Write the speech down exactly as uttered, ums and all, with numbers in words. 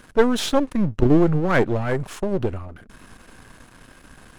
There was something blue and white lying folded on it.